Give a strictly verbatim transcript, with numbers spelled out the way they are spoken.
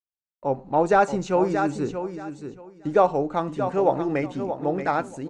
哦，毛家庆邱毅是不是？提告侯康挺科网络媒体蒙打此